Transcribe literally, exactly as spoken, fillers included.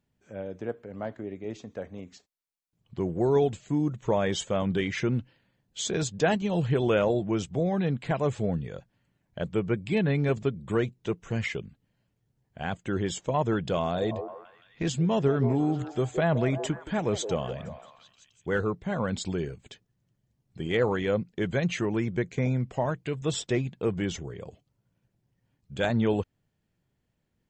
uh, drip and micro-irrigation techniques. The World Food Prize Foundation says Daniel Hillel was born in California at the beginning of the Great Depression. After his father died, his mother moved the family to Palestine, where her parents lived. The area eventually became part of the State of Israel. Daniel